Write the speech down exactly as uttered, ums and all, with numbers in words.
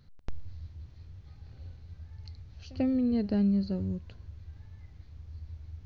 что меня даня зовут